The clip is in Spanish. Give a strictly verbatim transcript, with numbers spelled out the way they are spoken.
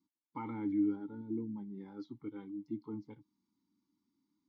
para ayudar a la humanidad a superar algún tipo de enfermedad.